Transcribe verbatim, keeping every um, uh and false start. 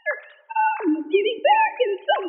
Getting back in some